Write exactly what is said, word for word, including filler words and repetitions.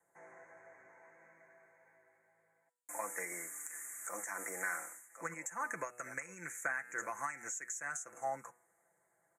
When you talk about the main factor behind the success of Hong Kong,